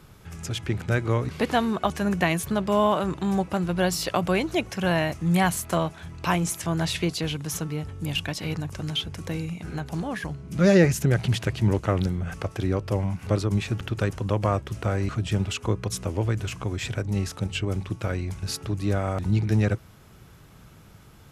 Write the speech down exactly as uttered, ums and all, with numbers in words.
Coś pięknego. Pytam o ten Gdańsk, no bo mógł pan wybrać obojętnie, które miasto, państwo na świecie, żeby sobie mieszkać, a jednak to nasze tutaj na Pomorzu. No ja jestem jakimś takim lokalnym patriotą. Bardzo mi się tutaj podoba. Tutaj chodziłem do szkoły podstawowej, do szkoły średniej, skończyłem tutaj studia. Nigdy nie